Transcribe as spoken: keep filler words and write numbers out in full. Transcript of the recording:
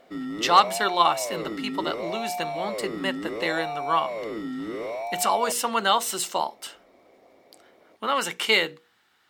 Jobs are lost, and the people that lose them won't admit that they're in the wrong. It's always someone else's fault. When I was a kid,